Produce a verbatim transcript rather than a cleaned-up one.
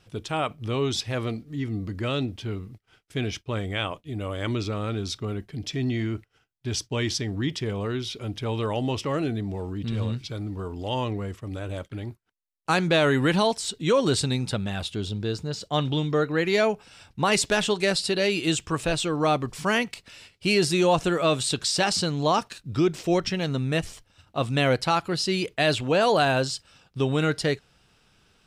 At the top, those haven't even begun to finish playing out. You know, Amazon is going to continue displacing retailers until there almost aren't any more retailers, mm-hmm. and we're a long way from that happening. I'm Barry Ritholtz. You're listening to Masters in Business on Bloomberg Radio. My special guest today is Professor Robert Frank. He is the author of Success and Luck, Good Fortune and the Myth of Meritocracy, as well as The Winner Take.